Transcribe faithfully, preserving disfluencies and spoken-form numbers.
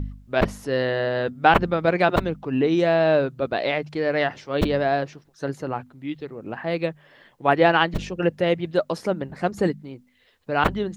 بس آه، بعد ما برجع بقى من الكلية ببقى قاعد كده رايح شوية بقى اشوف مسلسل على الكمبيوتر ولا حاجة. وبعدين انا عندي الشغل بتاعي بيبدأ اصلا من خمسة لاتنين، فانا عندي من